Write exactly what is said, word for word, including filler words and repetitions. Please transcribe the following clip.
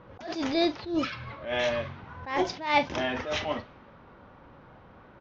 Ó ti dé two. É. thirty five. É, second.